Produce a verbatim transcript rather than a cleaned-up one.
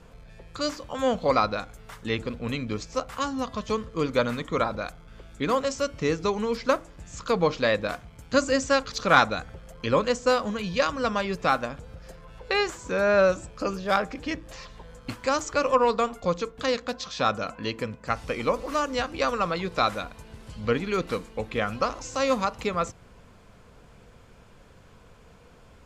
Qiz omon qoladi, lekin uning do'sti allaqachon o'lganini ko'radi. Ilon esa tezda uni ushlab siqa boshlaydi. Qiz esa qichqiradi. Ilon esa uni yamlamay yutadi. Esiz, qiz jalki ketdi. Ikki askar oroldan qochib qayiqqa chiqishadi, lekin katta ilon ularni ham yamlamay yutadi. Bir yil o'tib, okeanda sayohat kemasi